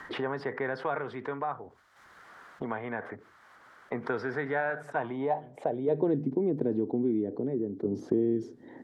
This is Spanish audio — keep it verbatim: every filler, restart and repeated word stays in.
Ella me decía que era su arrocito en bajo, imagínate. Entonces ella salía, salía con el tipo mientras yo convivía con ella, entonces